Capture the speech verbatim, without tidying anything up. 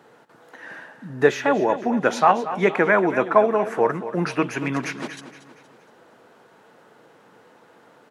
Deixeu-ho a punt de sal i acabeu de coure al forn uns dotze minuts més.